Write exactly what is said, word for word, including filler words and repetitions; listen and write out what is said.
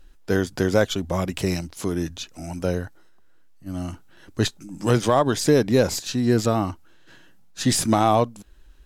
there's there's actually body cam footage on there, you know. But as Robert said, yes, she is. Uh, she smiled.